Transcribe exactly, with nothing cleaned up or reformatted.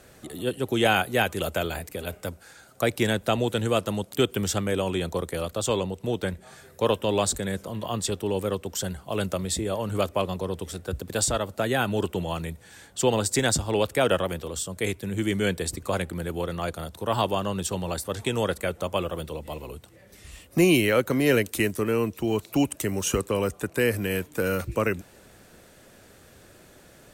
joku jää, jäätila tällä hetkellä, että kaikki näyttää muuten hyvältä, mutta työttömyyshän meillä on liian korkealla tasolla, mutta muuten korot on laskeneet, on ansiotuloverotuksen alentamisia, on hyvät palkankorotukset, että pitäisi saada tämä jää murtumaan, niin suomalaiset sinänsä haluavat käydä ravintolassa. Se on kehittynyt hyvin myönteisesti kahdenkymmenen vuoden aikana, että kun rahaa vaan on, niin suomalaiset, varsinkin nuoret, käyttää paljon ravintolapalveluita. Niin, aika mielenkiintoinen on tuo tutkimus, jota olette tehneet pari